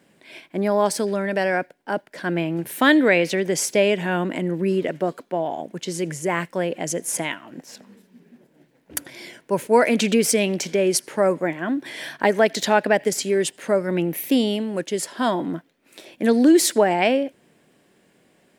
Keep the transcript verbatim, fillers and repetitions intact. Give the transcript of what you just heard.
And you'll also learn about our up upcoming fundraiser, the Stay at Home and Read a Book Ball, which is exactly as it sounds. Before introducing today's program, I'd like to talk about this year's programming theme, which is home. In a loose way,